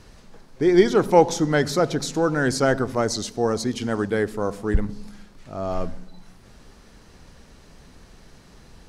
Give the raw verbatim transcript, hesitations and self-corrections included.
These are folks who make such extraordinary sacrifices for us each and every day for our freedom. Uh,